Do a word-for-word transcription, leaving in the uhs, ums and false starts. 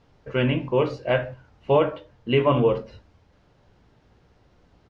training course at Fort Leavenworth.